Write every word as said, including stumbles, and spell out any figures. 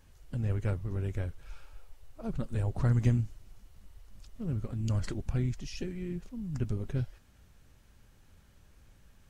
And there we go, we're ready to go. Open up the old Chrome again. And then we've got a nice little page to show you from Dabooka.